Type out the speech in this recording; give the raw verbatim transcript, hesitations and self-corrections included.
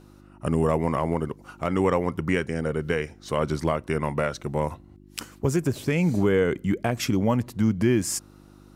I knew what I wanted. I wanted. I knew what I wanted to be at the end of the day. So I just locked in on basketball. Was it a thing where you actually wanted to do this